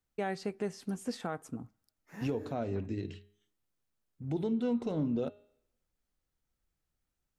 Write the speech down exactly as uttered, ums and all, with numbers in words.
Gerçekleşmesi şart mı? Yok, hayır değil. Bulunduğun konumda